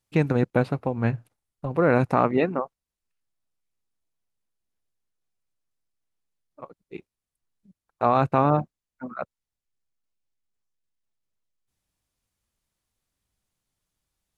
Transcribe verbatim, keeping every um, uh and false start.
quinientos mil pesos por mes. No, pero era- estaba bien, ¿no? Ok, estaba, estaba.